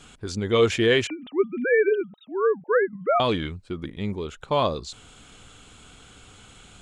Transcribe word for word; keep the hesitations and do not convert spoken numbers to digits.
His negotiations with the natives were of great value to the English cause.